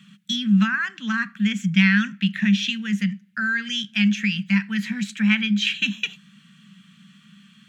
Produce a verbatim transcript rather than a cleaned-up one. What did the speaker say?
Yvonne locked this down because she was an early entry. That was her strategy.